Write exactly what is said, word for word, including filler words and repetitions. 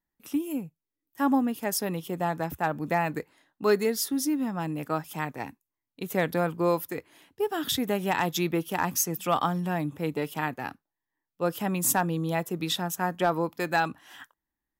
کلیه. تمام کسانی که در دفتر بودند با دلسوزی به من نگاه کردند. ایتردال گفت ببخشید اگه عجیبه که عکست رو آنلاین پیدا کردم. با کمی صمیمیت بیش از حد جواب دادم